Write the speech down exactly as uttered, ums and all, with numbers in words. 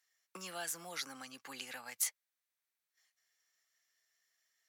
невозможно манипулировать.